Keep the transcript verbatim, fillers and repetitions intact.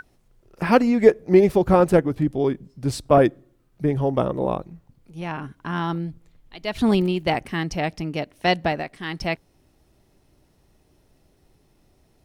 how do you get meaningful contact with people despite being homebound a lot? Yeah, um, I definitely need that contact and get fed by that contact.